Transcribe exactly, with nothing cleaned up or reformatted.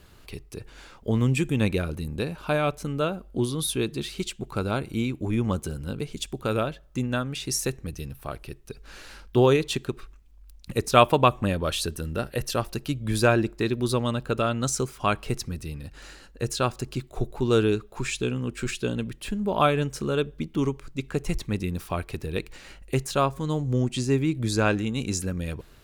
etti. onuncu güne geldiğinde hayatında uzun süredir hiç bu kadar iyi uyumadığını ve hiç bu kadar dinlenmiş hissetmediğini fark etti. Doğaya çıkıp etrafa bakmaya başladığında etraftaki güzellikleri bu zamana kadar nasıl fark etmediğini, etraftaki kokuları, kuşların uçuşlarını, bütün bu ayrıntılara bir durup dikkat etmediğini fark ederek etrafın o mucizevi güzelliğini izlemeye başladı.